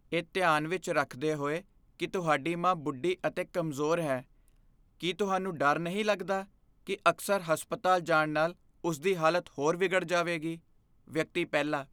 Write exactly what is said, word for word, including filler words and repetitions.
ਇਹ ਧਿਆਨ ਵਿੱਚ ਰੱਖਦੇ ਹੋਏ ਕਿ ਤੁਹਾਡੀ ਮਾਂ ਬੁੱਢੀ ਅਤੇ ਕਮਜ਼ੋਰ ਹੈ, ਕੀ ਤੁਹਾਨੂੰ ਡਰ ਨਹੀਂ ਲੱਗਦਾ ਕਿ ਅਕਸਰ ਹਸਪਤਾਲ ਜਾਣ ਨਾਲ ਉਸ ਦੀ ਹਾਲਤ ਹੋਰ ਵਿਗੜ ਜਾਵੇਗੀ? ਵਿਅਕਤੀ ਪਹਿਲਾ